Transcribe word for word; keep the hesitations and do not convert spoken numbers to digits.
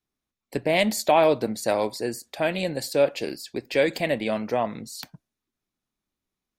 The band styled themselves as "Tony and the Searchers" with Joe Kennedy on drums.